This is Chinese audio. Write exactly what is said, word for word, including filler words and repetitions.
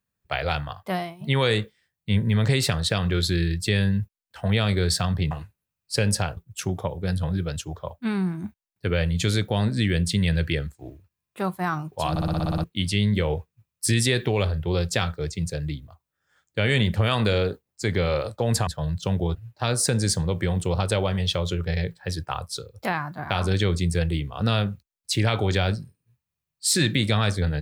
摆烂嘛。对，因为 你, 你们可以想象，就是今天同样一个商品生产出口跟从日本出口，嗯，对不对？你就是光日元今年的蝙蝠就非常哇，已经有直接多了很多的价格竞争力嘛。对啊，因为你同样的这个工厂从中国，它甚至什么都不用做，它在外面销售就可以开始打折。对啊，对啊，打折就有竞争力嘛。那其他国家势必刚开始可能